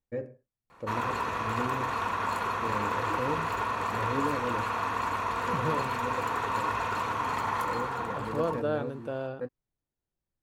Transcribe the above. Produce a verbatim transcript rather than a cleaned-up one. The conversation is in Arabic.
طلعت كمية يعني أرقام مهولة غلط. فاهم؟ يعني الحوار ده يعني مثلا انت